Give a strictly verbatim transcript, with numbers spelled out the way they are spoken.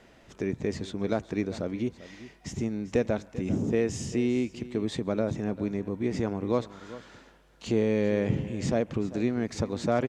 Δεύτερη θέση ο Σουμελάς, τρίτος θα βγει. Στην τέταρτη θέση και πιο πίσω η Παλάτα Αθήνα που είναι υποπίεση, Αμοργός και η Cyprus Dream εξακόσια.